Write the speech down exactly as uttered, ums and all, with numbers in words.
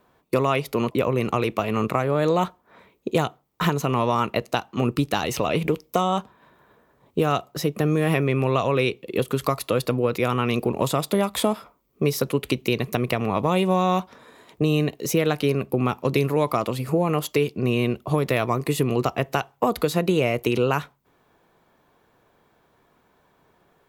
jo laihtunut ja olin alipainon rajoilla. Ja hän sanoi vaan, että mun pitäisi laihduttaa. Ja sitten myöhemmin mulla oli joskus kaksitoistavuotiaana niin kuin osastojakso, missä tutkittiin, että mikä mua vaivaa. Niin sielläkin, kun mä otin ruokaa tosi huonosti, niin hoitaja vaan kysyi multa, että ootko sä dieetillä?